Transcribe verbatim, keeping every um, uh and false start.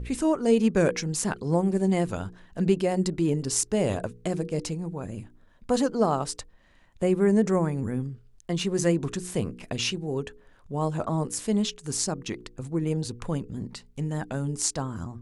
She thought Lady Bertram sat longer than ever and began to be in despair of ever getting away. But at last they were in the drawing-room, and she was able to think as she would, while her aunts finished the subject of William's appointment in their own style.